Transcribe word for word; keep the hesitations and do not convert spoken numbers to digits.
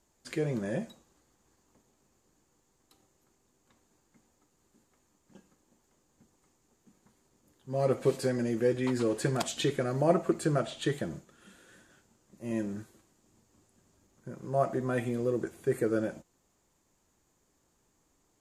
It's getting there. Might have put too many veggies or too much chicken. I might have put too much chicken in. It might be making it a little bit thicker than it